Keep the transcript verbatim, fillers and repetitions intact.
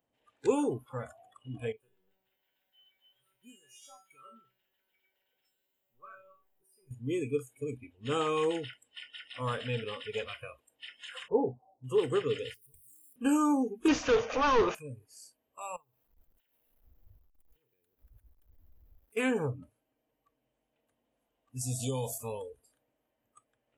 Ooh, crap. Didn't take it. Use a shotgun? Wow, this seems really good for killing people. No! Alright, maybe not. They get back up. Oh, the little gribbly bit. No! Mister Flowerface! Oh. Damn! This is your fault.